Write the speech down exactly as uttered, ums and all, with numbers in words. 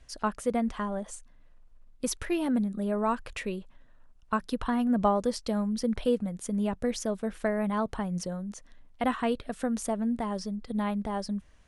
occidentalis, is preeminently a rock tree, occupying the baldest domes and pavements in the upper silver fir and alpine zones at a height of from seven thousand to nine thousand